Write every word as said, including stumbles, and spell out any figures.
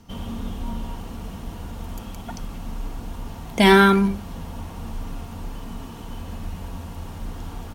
Tam